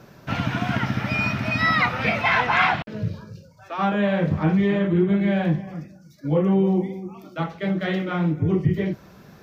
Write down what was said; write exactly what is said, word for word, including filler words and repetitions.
Sare, Anie, Bümenge, Molu, Dakken Kaimang, Put Biken.